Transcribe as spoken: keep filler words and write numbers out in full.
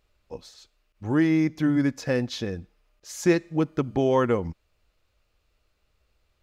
Breathe through the tension. Sit with the boredom.